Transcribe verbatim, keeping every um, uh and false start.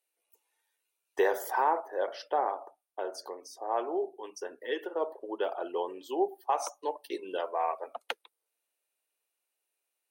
Der Vater starb, als Gonzalo und sein älterer Bruder Alonso fast noch Kinder waren.